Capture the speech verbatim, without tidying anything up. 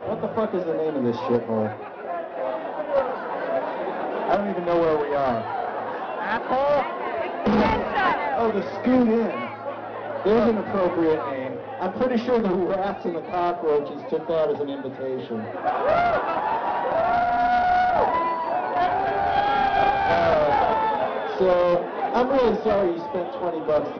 What the fuck is the name of this shithole? I don't even know where we are. Asshole? Oh, the Scoot Inn. There's an appropriate name. I'm pretty sure the rats and the cockroaches took that as an invitation. Uh, so, I'm really sorry you spent twenty bucks.